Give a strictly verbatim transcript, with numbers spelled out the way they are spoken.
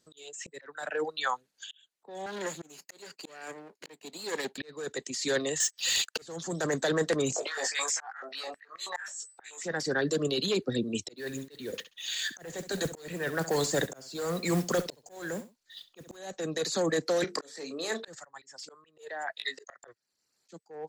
y tener una reunión con los ministerios que han requerido en el pliego de peticiones, que son fundamentalmente el Ministerio de Defensa, Ambiente, Minas, Agencia Nacional de Minería y pues el Ministerio del Interior, para efectos de poder generar una concertación y un protocolo que pueda atender sobre todo el procedimiento de formalización minera en el departamento de Chocó